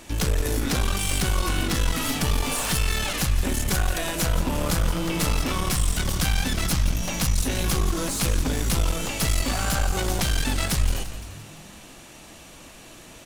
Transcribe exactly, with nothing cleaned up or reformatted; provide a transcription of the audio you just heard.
Estar enamorándonos, seguro es el mejor estado.